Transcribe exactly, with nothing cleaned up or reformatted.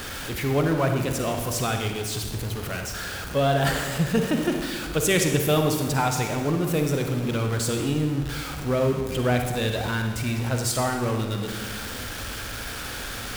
If you're wondering why he gets an awful slagging, it's just because we're friends. But uh, but seriously, the film was fantastic, and one of the things that I couldn't get over, so Ian wrote, directed it, and he has a starring role in it.